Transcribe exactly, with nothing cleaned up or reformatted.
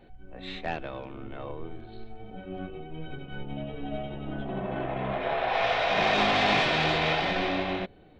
The Shadow knows.